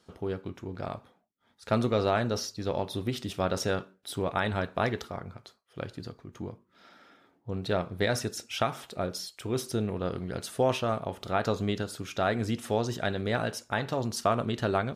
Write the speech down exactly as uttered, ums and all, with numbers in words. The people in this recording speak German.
Proja-Kultur gab. Es kann sogar sein, dass dieser Ort so wichtig war, dass er zur Einheit beigetragen hat, vielleicht dieser Kultur. Und ja, wer es jetzt schafft, als Touristin oder irgendwie als Forscher auf dreitausend Meter zu steigen, sieht vor sich eine mehr als eintausendzweihundert Meter lange